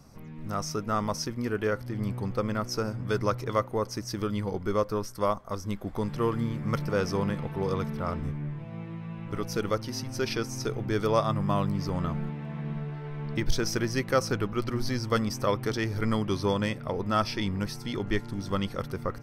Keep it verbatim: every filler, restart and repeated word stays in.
Následná masivní radioaktivní kontaminace vedla k evakuaci civilního obyvatelstva a vzniku kontrolní mrtvé zóny okolo elektrárny. V roce dva tisíce šest se objevila anomální zóna. I přes rizika se dobrodruzi zvaní stalkeři hrnou do zóny a odnášejí množství objektů zvaných artefakty.